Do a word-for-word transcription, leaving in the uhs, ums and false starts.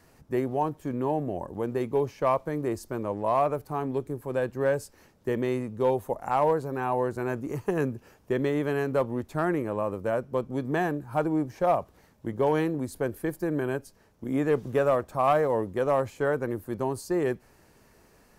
They want to know more. When they go shopping, they spend a lot of time looking for that dress. They may go for hours and hours, and at the end, they may even end up returning a lot of that. But with men, how do we shop? We go in, we spend fifteen minutes, we either get our tie or get our shirt, and if we don't see it,